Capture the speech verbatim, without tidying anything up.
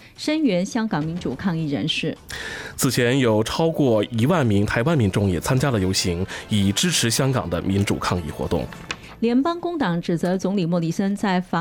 声援香港民主抗议人士。此前有超过一万名台湾民众也参加了游行，以支持香港的民主抗议活动。联邦工党指责总理莫里森在法